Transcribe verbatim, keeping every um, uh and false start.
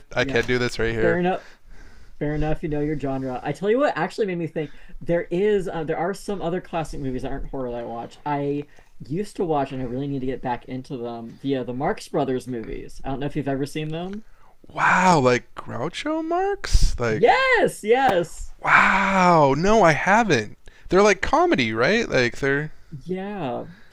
I yeah. can't do this right here. Fair enough. Fair enough. You know your genre. I tell you what actually made me think. There is, uh, there are some other classic movies that aren't horror that I watch. I used to watch, and I really need to get back into them. The uh, the Marx Brothers movies. I don't know if you've ever seen them. Wow, like Groucho Marx? Like yes, yes. Wow, no, I haven't. They're like comedy, right? Like they're yeah.